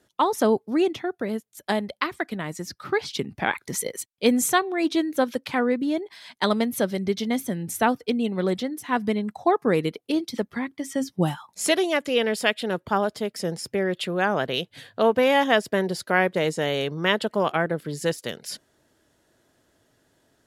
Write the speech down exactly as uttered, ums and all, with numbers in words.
also reinterprets and Africanizes Christian practices. In some regions of the Caribbean, elements of indigenous and South Indian religions have been incorporated into the practice as well. Sitting at the intersection of politics and spirituality, Obeah has been described as a magical art of resistance.